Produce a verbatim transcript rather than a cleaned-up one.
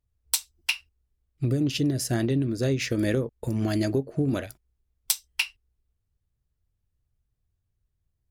Mbwenu shi na Sande nimuza ah'ishomero omu mwanya gw'okuhuumura?